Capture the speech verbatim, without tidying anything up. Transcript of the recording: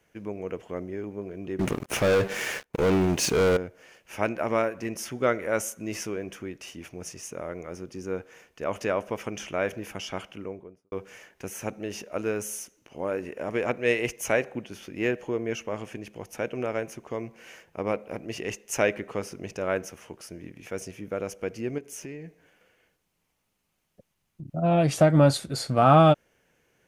Übungen oder Programmierübungen in dem Fall und äh, fand aber den Zugang erst nicht so intuitiv, muss ich sagen. Also diese, der, auch der Aufbau von Schleifen, die Verschachtelung und so, das hat mich alles, boah, aber hat mir echt Zeit, gut, jede Programmiersprache, finde ich, braucht Zeit, um da reinzukommen, aber hat, hat mich echt Zeit gekostet, mich da reinzufuchsen. Wie, ich weiß nicht, wie war das bei dir mit C? Ja, ich sage mal, es, es war